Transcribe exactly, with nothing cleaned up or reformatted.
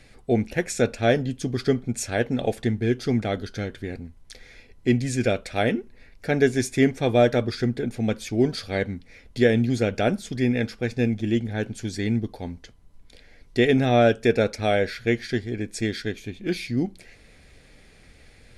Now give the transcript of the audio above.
um Textdateien, die zu bestimmten Zeiten auf dem Bildschirm dargestellt werden. In diese Dateien kann der Systemverwalter bestimmte Informationen schreiben, die ein User dann zu den entsprechenden Gelegenheiten zu sehen bekommt. Der Inhalt der Datei /etc/issue